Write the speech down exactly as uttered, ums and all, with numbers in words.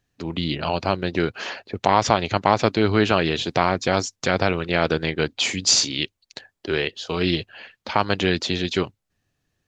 独立，然后他们就就巴萨，你看巴萨队徽上也是搭加加泰罗尼亚的那个区旗，对，所以他们这其实就